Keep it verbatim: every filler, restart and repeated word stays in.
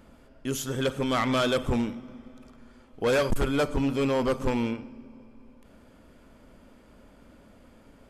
يصلح لكم أعمالكم ويغفر لكم ذنوبكم